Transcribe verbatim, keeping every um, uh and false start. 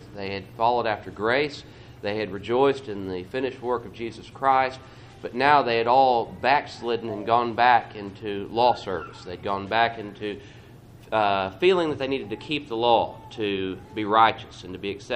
They had followed after grace. They had rejoiced in the finished work of Jesus Christ. But now they had all backslidden and gone back into law service. They'd gone back into uh, feeling that they needed to keep the law to be righteous and to be accepted.